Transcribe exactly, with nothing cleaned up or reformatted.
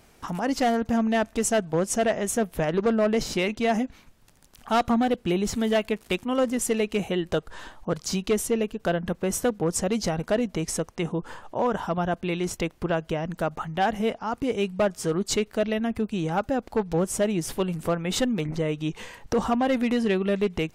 हमारे चैनल पे हमने आपके साथ बहुत सारा ऐसा वैल्यूबल नॉलेज शेयर किया है। आप हमारे प्लेलिस्ट में जाके टेक्नोलॉजी से लेके हेल्थ तक और जीके से लेके करंट अफेयर्स तक बहुत सारी जानकारी देख सकते हो। और हमारा प्लेलिस्ट एक पूरा ज्ञान का भंडार है, आप ये एक बार ज़रूर चेक कर लेना, क्योंकि यहाँ पे आपको बहुत सारी यूजफुल इन्फॉर्मेशन मिल जाएगी। तो हमारे वीडियोस रेगुलरली देखते